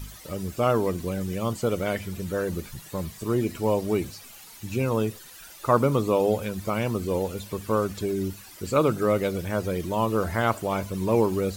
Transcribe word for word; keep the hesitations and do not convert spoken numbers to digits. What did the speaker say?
of the thyroid gland, the onset of action can vary from three to twelve weeks. Generally, carbimazole and thiamazole is preferred to this other drug as it has a longer half-life and lower risk